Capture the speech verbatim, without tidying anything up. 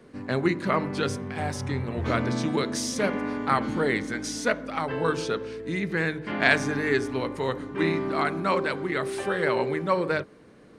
And we come just asking, oh God, that you will accept our praise, accept our worship, even as it is, Lord. For we uh, know that we are frail, and we know that